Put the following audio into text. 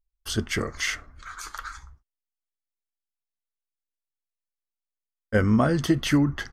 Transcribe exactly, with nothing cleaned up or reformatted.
of the church. A multitude